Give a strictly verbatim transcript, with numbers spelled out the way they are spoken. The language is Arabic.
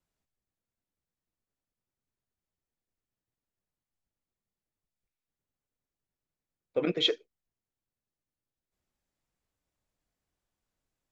طب انت ش...